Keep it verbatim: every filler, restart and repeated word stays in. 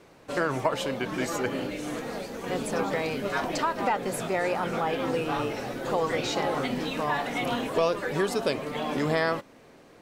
Here in Washington, D C That's so great. Talk about this very unlikely coalition of people. Well, here's the thing. You have